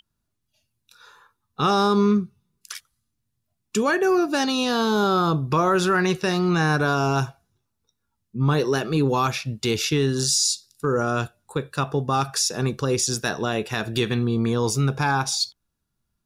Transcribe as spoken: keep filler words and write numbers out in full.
Um, do I know of any uh, bars or anything that uh, might let me wash dishes for a quick couple bucks? Any places that like have given me meals in the past?